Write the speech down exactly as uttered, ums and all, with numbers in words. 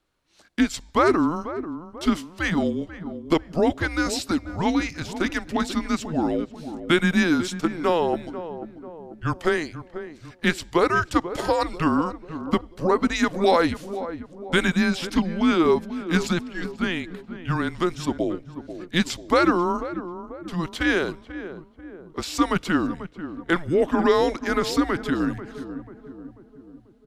It's better to feel the brokenness that really is taking place in this world than it is to numb your pain. It's better to ponder the brevity of life than it is to live as if you think you're invincible. It's better to attend a cemetery and walk around in a cemetery